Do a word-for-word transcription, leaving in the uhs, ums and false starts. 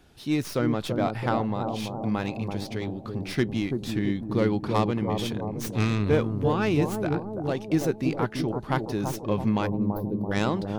hear so much about how much the mining industry will contribute to global carbon emissions. Mm. But why is that? Like, is it the actual practice of mining to the ground,